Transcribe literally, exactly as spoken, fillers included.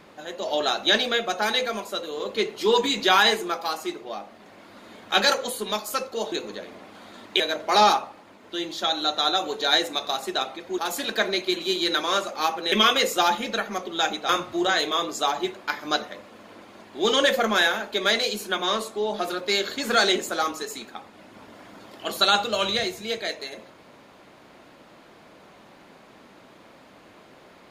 है तो औलाद। यानी मैं बताने का मकसद हो कि जो भी जायज मकासिद हुआ, अगर उस मकसद को हो जाए, अगर पढ़ा तो इंशाअल्लाह ताला वो जायज मकासिद आपके पूरे हासिल करने के लिए ये नमाज आपने। इमाम जाहिद रहमतुल्लाहि ताला, पूरा इमाम जाहिद अहमद है, उन्होंने फरमाया कि मैंने इस नमाज को हजरत खिज़र अलैहिस्सलाम से सीखा। और सलातुल औलिया इसलिए कहते हैं